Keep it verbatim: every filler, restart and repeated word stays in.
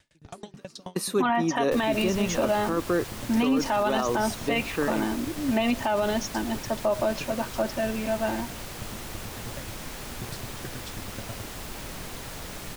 به مرتب مریض می شدم. نمیتوانستم فکر کنم. نمیتوانستم اتفاقات را به خاطر بیاورم.